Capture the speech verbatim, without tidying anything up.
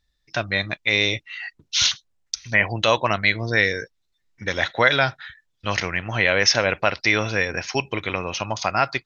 También eh, me he juntado con amigos de, de la escuela, nos reunimos ahí a veces a ver partidos de, de fútbol, que los dos somos fanáticos.